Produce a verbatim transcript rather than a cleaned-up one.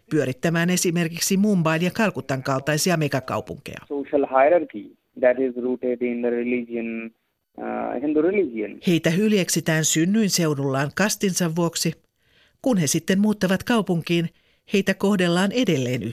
pyörittämään esimerkiksi Mumbain ja Kalkuttan kaltaisia megakaupunkeja. Social hierarchy that is rooted in the religion, uh, Hindu religion. Heitä hyljeksitään synnyinseudullaan kastinsa vuoksi. Kun he sitten muuttavat kaupunkiin, heitä kohdellaan edelleen